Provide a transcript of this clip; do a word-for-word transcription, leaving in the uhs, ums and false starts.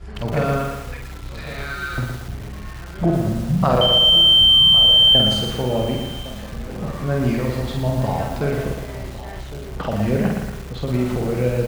Oke. Er eneste for hva vi den gir oss også mandater kan gjøre, så vi får